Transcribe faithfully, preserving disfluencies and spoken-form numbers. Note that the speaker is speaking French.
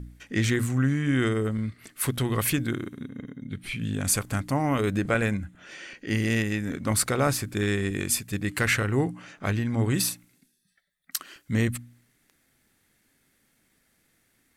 Et j'ai voulu euh, photographier de, depuis un certain temps euh, des baleines. Et dans ce cas-là, c'était, c'était des cachalots à l'île Maurice. Mais